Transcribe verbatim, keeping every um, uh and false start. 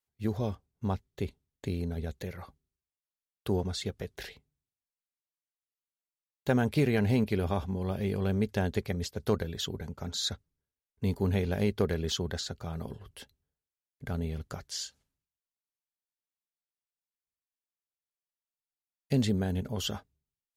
Juha, Matti, Tiina ja Tero. Tuomas ja Petri. Tämän kirjan henkilöhahmoilla ei ole mitään tekemistä todellisuuden kanssa, niin kuin heillä ei todellisuudessakaan ollut. Daniel Katz. Ensimmäinen osa.